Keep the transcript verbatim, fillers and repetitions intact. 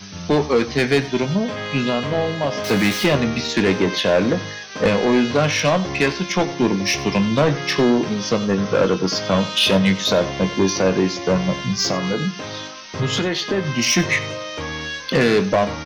Bu ÖTV durumu düzenli olmaz tabii ki, yani bir süre geçerli. E, o yüzden şu an piyasa çok durmuş durumda. Çoğu insanın elinde arabası kalmış, yani yükseltmek vesaire isteyen insanların. Bu süreçte düşük e, band